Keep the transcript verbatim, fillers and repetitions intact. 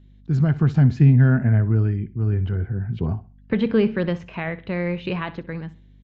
this is my first time seeing her, and I really, really enjoyed her as well. Particularly for this character, she had to bring this